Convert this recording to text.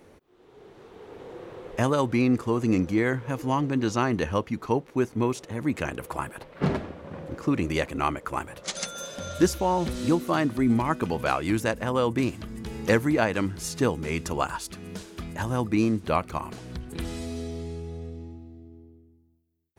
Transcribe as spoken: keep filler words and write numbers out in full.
L L Bean clothing and gear have long been designed to help you cope with most every kind of climate, including the economic climate. This fall, you'll find remarkable values at L L Bean. Every item still made to last. L L bean dot com.